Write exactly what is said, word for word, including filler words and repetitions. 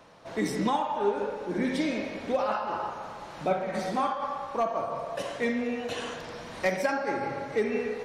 is not uh, reaching to Atma, but it is not proper. In example, in